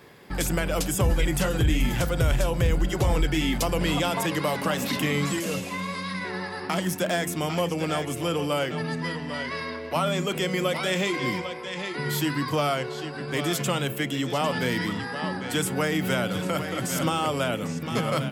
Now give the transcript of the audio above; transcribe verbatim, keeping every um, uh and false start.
It's a matter of your soul and eternity. Heaven or hell, man, where you want to be. Follow me, I'll tell you about Christ the King. Yeah. I used to ask my mother when I was little, like, why do they look at me like they hate me? She replied, they just trying to figure you out, baby. Just wave at them, smile at them.